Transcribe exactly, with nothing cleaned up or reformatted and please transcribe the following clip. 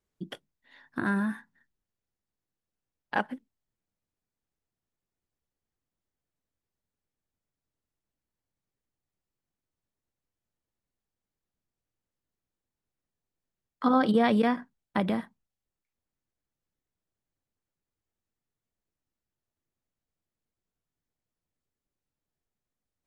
Ah, apa? Oh iya iya ada.